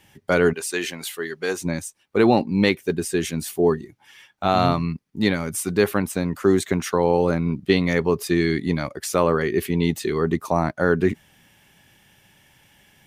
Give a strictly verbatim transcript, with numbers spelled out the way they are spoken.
better decisions for your business, but it won't make the decisions for you. Um, you know, it's the difference in cruise control and being able to, you know, accelerate if you need to, or decline or de-